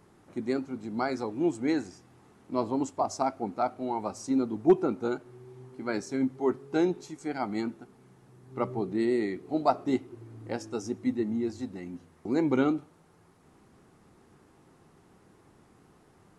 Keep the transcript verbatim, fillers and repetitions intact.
que dentro de mais alguns meses nós vamos passar a contar com a vacina do Butantan, que vai ser uma importante ferramenta para poder combater estas epidemias de dengue. Lembrando